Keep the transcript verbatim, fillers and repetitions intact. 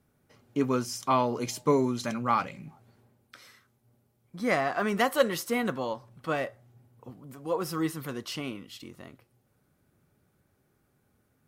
it was all exposed and rotting. Yeah, I mean, that's understandable, but what was the reason for the change, do you think?